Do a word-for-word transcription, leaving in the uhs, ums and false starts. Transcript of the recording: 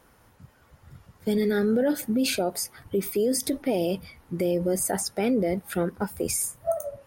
When a number of bishops refused to pay, they were suspended from office.